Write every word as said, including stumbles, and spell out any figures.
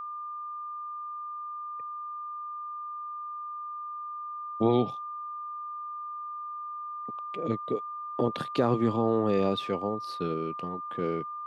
Pour, euh, que- entre carburant et assurance, euh, donc, euh,